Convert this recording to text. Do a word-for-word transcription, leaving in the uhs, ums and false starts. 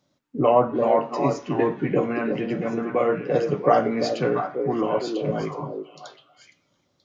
Lord North is today predominantly remembered as the Prime Minister who lost America.